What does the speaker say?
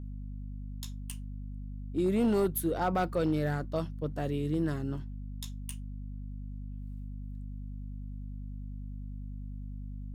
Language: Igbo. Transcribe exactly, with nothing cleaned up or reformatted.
iri na otu agbakọnyere atọ pụtara iri na anọ.